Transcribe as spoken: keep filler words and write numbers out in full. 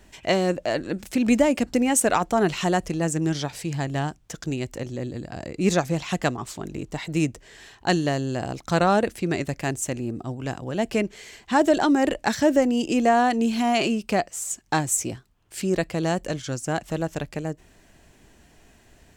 في البداية كابتن ياسر أعطانا الحالات اللي لازم نرجع فيها لتقنية يرجع فيها الحكم عفوا لتحديد القرار فيما إذا كان سليم أو لا. ولكن هذا الأمر أخذني إلى نهائي كأس آسيا في ركلات الجزاء، ثلاث ركلات